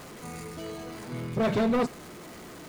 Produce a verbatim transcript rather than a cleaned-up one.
para que a nossa